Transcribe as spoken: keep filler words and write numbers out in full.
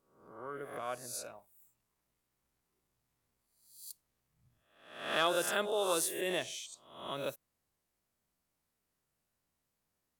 Word of God himself. Now the temple was finished on the